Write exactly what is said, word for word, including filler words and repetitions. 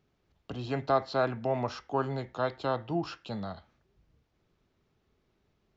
презентация альбома школьный катя адушкина